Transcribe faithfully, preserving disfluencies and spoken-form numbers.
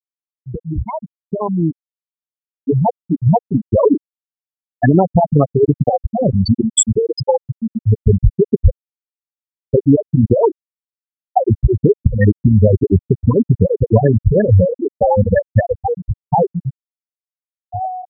But you have some, you have, you have some dope. And I'm not talking about the baseball players, you can see baseball participants. But you have some dope. I was pretty good, and it seems like it was six months ago that Ryan Tannehill was falling to that category.